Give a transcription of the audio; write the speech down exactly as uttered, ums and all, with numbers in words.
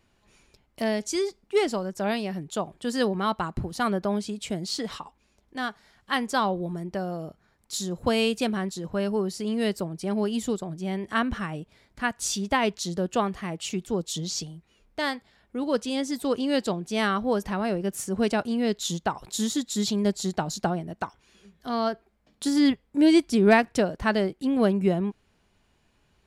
呃，其实乐手的责任也很重，就是我们要把谱上的东西诠释好，那按照我们的指挥、键盘指挥或者是音乐总监或艺术总监安排他期待值的状态去做执行。但如果今天是做音乐总监啊，或者台湾有一个词汇叫音乐指导，执是执行的指导，是导演的导，呃，就是 music director 它的英文原